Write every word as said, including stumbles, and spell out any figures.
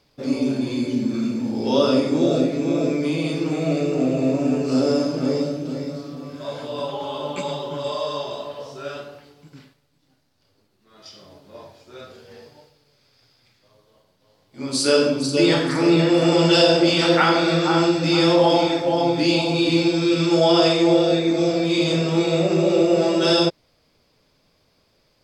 يسبحون بحمد ربهم ويؤمنون